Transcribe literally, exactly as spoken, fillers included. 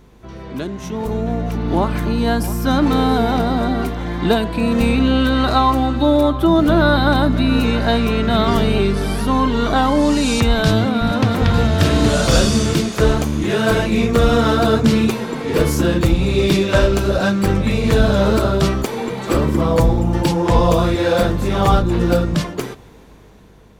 ننشر وحي السماء لكن الأرض تنادي أين عز الأولياء. أنت يا إمامي يا سليل الأنبياء ترفع الرايات عدلا